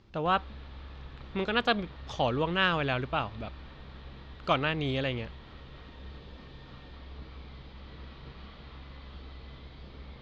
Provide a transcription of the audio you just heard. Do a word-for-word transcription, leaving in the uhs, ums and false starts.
แต่ว่ามันก็น่าจะขอล่วงหน้าไว้แล้วหรือเปล่าแบบก่อนหน้านี้อะไรเงี้ย